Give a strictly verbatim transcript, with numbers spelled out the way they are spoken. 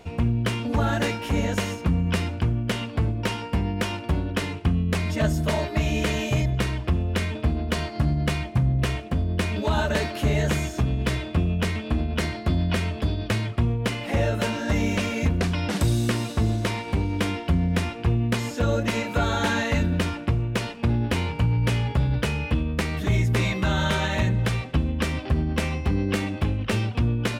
What a kiss, just for me. What a kiss, heavenly, so divine. Please be mine.